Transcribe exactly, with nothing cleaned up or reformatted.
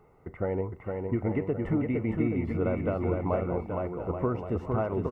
Training, training. You can get the two D V Ds that I've done with Michael. The first is titled